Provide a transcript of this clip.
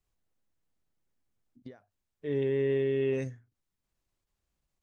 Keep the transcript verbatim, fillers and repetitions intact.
Ya. Eh,